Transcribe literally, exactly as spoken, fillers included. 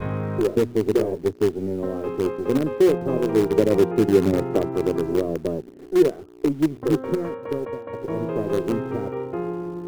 This was a bad decision in a lot of cases, and I'm sure probably whatever studio may have suffered it as well, but yeah, you, you can't go back and try to recap